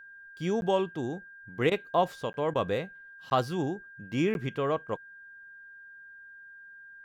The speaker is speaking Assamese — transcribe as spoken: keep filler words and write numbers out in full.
কিউ বলটো ব্ৰেক-অফ শ্বটৰ বাবে সাজু ডিৰ ভিতৰত ৰখা